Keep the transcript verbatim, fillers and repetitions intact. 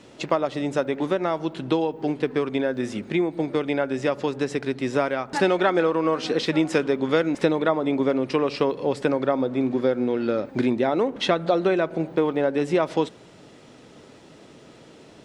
La ședința de guvern a avut două puncte pe ordinea de zi. Primul punct pe ordinea de zi a fost desecretizarea stenogramelor unor ședințe de guvern, stenogramă din guvernul Cioloș și o stenogramă din guvernul Grindeanu. Și al doilea punct pe ordinea de zi a fost